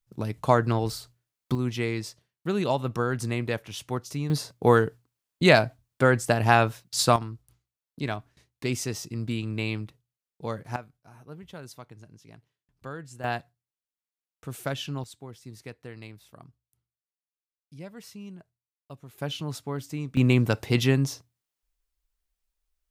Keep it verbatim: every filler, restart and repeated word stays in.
like Cardinals, Blue Jays, really all the birds named after sports teams, or yeah, birds that have some, you know, basis in being named or have, uh, let me try this fucking sentence again. Birds that professional sports teams get their names from. You ever seen a professional sports team be named the Pigeons?